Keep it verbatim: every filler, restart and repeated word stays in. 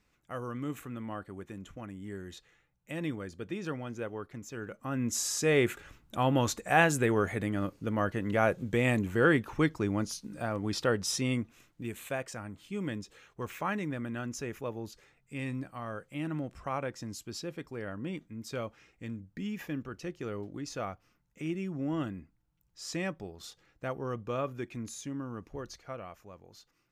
are removed from the market within twenty years anyways. But these are ones that were considered unsafe almost as they were hitting the market and got banned very quickly once uh, we started seeing the effects on humans. We're finding them in unsafe levels in our animal products and specifically our meat. And so in beef in particular, we saw eighty-one samples that were above the Consumer Reports cutoff levels.